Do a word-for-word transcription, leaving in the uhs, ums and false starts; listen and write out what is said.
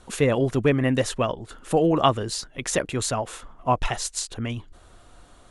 fear all the women in this world, for all others, except yourself, are pests to me.